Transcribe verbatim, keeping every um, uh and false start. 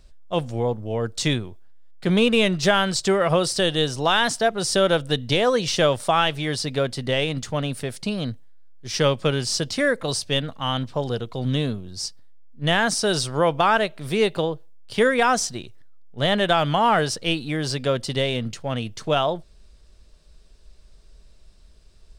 of World War Two. Comedian Jon Stewart hosted his last episode of The Daily Show five years ago today in twenty fifteen. The show put a satirical spin on political news. NASA's robotic vehicle, Curiosity, landed on Mars eight years ago today in twenty twelve.